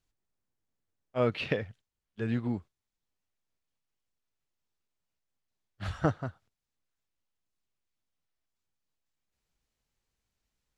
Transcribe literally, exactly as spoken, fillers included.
Ah, ok. Il a du goût.